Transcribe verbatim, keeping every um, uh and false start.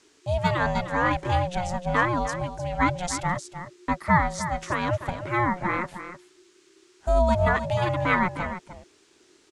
Even on the dry pages of Niles' Weekly Register occurs the triumphant paragraph, "Who would not be an American?"